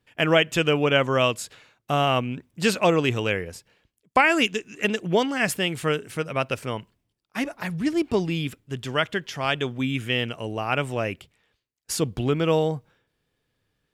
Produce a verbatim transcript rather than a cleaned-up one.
and right to the whatever else. Um, just utterly hilarious. Finally, th- and one last thing for, for about the film. I, I really believe the director tried to weave in a lot of like subliminal